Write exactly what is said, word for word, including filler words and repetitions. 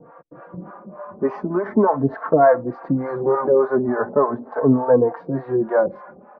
The solution I've described is to use Windows as your host and Linux as your guest.